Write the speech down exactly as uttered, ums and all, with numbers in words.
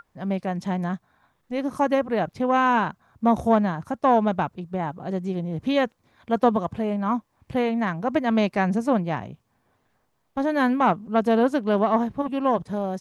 อเมริกันใช้นะนี่ก็ข้อได้เปรียบที่ว่าบางคนอ่ะเขาโตมาแบบอีกแบบอาจจะดีกว่านี้พี่เราโตมากับเพลงเนาะเพลงหนังก็เป็นอเมริกันซะส่วนใหญ่เพราะฉะนั้นแบบเราจะรู้สึกเลยว่าโอ้ยพวกยุโรปเธอ